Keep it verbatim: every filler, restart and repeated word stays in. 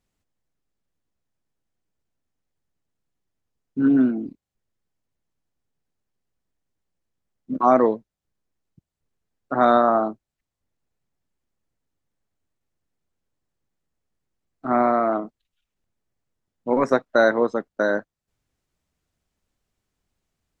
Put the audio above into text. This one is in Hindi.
हम्म। मारो। हाँ। हाँ, हो सकता है, हो सकता है।